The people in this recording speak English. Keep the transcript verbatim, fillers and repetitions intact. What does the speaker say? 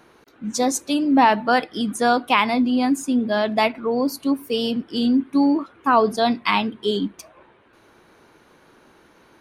Justine Barber is a Canadian singer that rose to fame in two thousand eight.